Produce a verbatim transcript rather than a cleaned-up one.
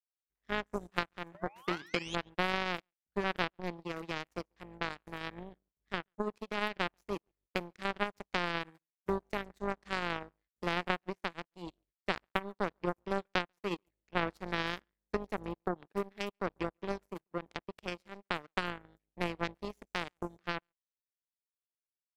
ห้ากุมภาพันธ์หกสี่เป็นวันแรกเพื่อรับเงินเยียวยา เจ็ดพัน บาทนั้นหากผู้ที่ได้รับสิทธิ์เป็นข้าราชการลูกจ้างชั่วคราวและรัฐวิสาหกิจจะต้องกดยกเลิกรับสิทธิ์เราชนะซึ่งจะมีปุ่มขึ้นให้กดยกเลิกสิทธิ์บนแอปพลิเคชันเป๋าตังในวันที่สิบแปดกุมภาพันธ์